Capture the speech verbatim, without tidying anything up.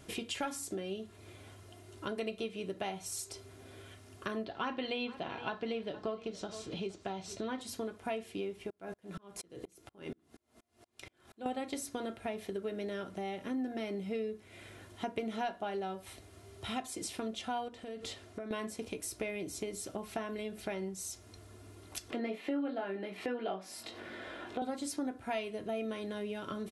If you trust me, I'm going to give you the best. And I believe that. I believe that God gives us his best. And I just want to pray for you if you're brokenhearted at this point. Lord, I just want to pray for the women out there and the men who have been hurt by love. Perhaps it's from childhood, romantic experiences, or family and friends. And they feel alone, they feel lost. Lord, I just want to pray that they may know your unfailing